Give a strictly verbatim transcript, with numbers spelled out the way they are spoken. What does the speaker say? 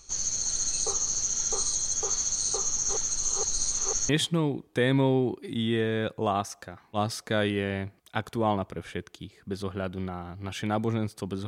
Dnešnou témou je láska. Láska je aktuálna pre všetkých, bez ohľadu na naše náboženstvo, bez